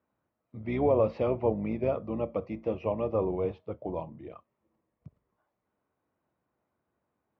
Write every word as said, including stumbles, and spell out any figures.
Viu a la selva humida d'una petita zona de l'oest de Colòmbia.